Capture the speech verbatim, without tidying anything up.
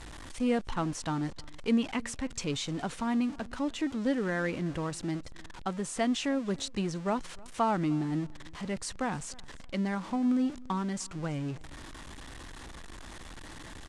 Thea pounced on it in the expectation of finding a cultured literary endorsement of the censure which these rough farming men had expressed in their homely, honest way.